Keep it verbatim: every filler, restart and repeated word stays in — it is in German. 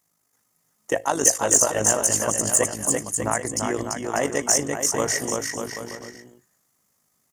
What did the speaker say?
Der Allesfresser ernährt sich von Insekten, Nagetieren, Eidechsen, Fröschen,